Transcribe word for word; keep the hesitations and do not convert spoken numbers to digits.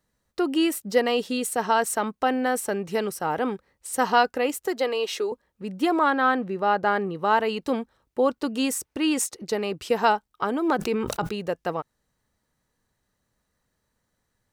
Portuguese जनैः सह सम्पन्न सन्ध्यनुसारं, सः क्रैस्तजनेषु विद्यमानान् विवादान् निवारयितुं पोर्तुगीस् प्रीस्ट् जनेभ्यः अनुमतिम् अपि दत्तवान्।